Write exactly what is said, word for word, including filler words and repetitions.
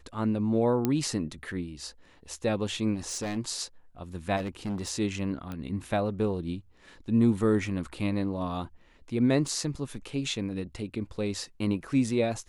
on the more recent decrees, establishing the sense of the Vatican decision on infallibility, the new version of canon law, the immense simplification that had taken place in ecclesiastical